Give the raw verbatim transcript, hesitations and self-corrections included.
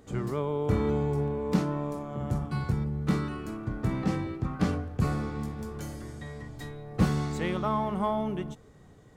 to roar. Sail on home to